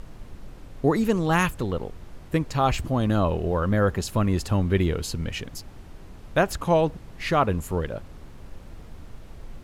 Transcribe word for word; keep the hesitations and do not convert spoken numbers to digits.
Or even laughed a little. Think Tosh point oh or America's Funniest Home Video submissions. That's called schadenfreude.